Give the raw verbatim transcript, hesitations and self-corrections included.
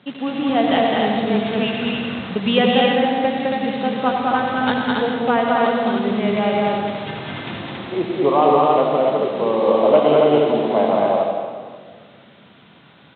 It will be held at the B S F Inspector Business Conference and Profile on this area. इस दौरान अलग अलग